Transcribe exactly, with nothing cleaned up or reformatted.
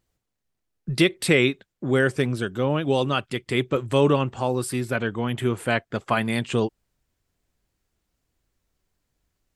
dictate where things are going. Well, not dictate, but vote on policies that are going to affect the financial